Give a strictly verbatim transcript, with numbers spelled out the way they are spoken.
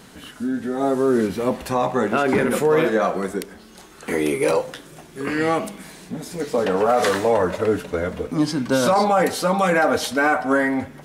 Screwdriver is up top. I just I'll get it for you. Out with it. There you go. There you go. This looks like a rather large hose clamp, but yes, it does. Some might some might have a snap ring